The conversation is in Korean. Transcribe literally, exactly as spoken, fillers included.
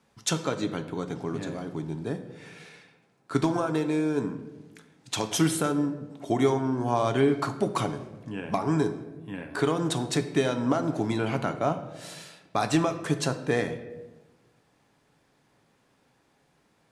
후차까지 발표가 된 걸로 예. 제가 알고 있는데 그동안에는 저출산 고령화를 극복하는 예. 막는 예. 그런 정책 대안만 고민을 하다가 마지막 회차 때